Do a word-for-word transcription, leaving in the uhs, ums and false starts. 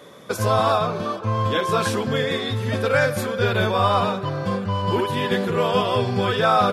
Як зашумить вітрець у дерева, у тілі кров моя